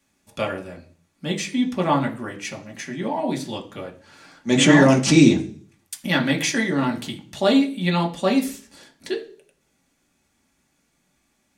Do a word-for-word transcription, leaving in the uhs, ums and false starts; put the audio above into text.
better than. Make sure you put on a great show. Make sure you always look good. Make you sure know? you're on key. Yeah, make sure you're on key. Play, you know, play. Th-